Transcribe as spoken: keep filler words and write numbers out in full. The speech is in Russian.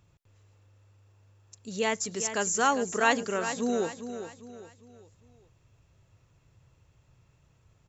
я тебе сказал убрать грозу